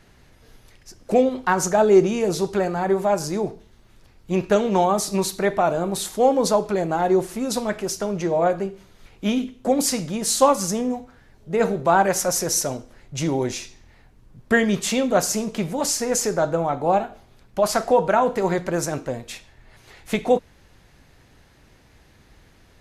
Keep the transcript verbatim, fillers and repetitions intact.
com as galerias, o plenário vazio. Então nós nos preparamos, fomos ao plenário, eu fiz uma questão de ordem e consegui sozinho derrubar essa sessão de hoje, permitindo assim que você, cidadão, agora possa cobrar o teu representante. Ficou